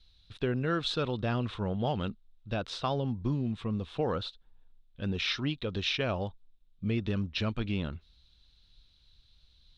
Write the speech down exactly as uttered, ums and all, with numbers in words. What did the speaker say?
If their nerves settle down for a moment, that solemn boom from the forest and the shriek of the shell made them jump again.